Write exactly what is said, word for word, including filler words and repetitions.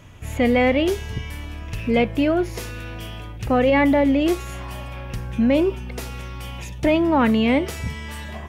celery, lettuce, coriander leaves, mint, spring onion,